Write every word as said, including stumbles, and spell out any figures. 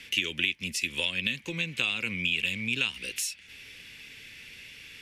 Ti obletnici vojne komentar Mire Milavec.